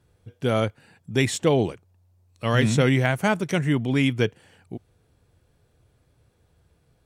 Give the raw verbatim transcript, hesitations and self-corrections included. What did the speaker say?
uh, they stole it. All right, mm-hmm. So you have half the country who believe that